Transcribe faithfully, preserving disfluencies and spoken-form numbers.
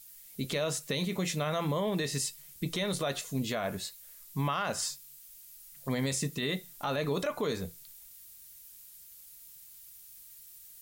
e que elas têm que continuar na mão desses pequenos latifundiários. Mas o M S T alega outra coisa.